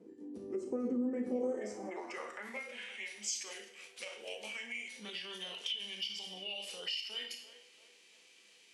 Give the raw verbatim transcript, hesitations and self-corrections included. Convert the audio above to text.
This part of the roommate folder is a real joke. I'm about to hand stripe that wall behind me, measuring out ten inches on the wall for a stripe.